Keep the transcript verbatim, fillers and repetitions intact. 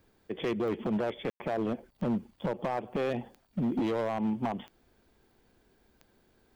de cei doi fundași centrali într-o parte, eu am, am